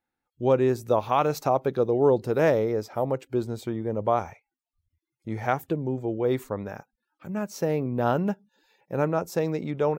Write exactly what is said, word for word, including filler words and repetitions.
what is the hottest topic of the world today is how much business are you going to buy? You have to move away from that. I'm not saying none, and I'm not saying that you don't